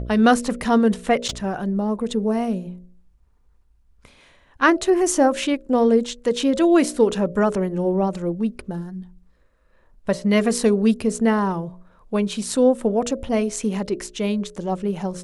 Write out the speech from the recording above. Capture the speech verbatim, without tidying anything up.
I must have come and fetched her and Margaret away. And to herself she acknowledged that she had always thought her brother-in-law rather a weak man, but never so weak as now, when she saw for what a place he had exchanged the lovely health